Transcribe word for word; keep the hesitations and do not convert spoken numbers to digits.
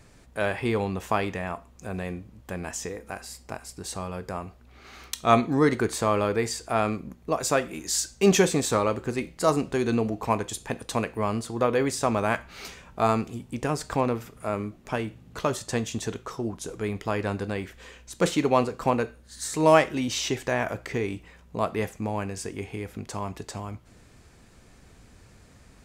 uh, here on the fade out, and then then that's it. That's that's the solo done. Um, really good solo this. Um, like I say, it's interesting solo because it doesn't do the normal kind of just pentatonic runs, although there is some of that. Um, he, he does kind of um, pay close attention to the chords that are being played underneath, especially the ones that kind of slightly shift out of key, like the F minors that you hear from time to time.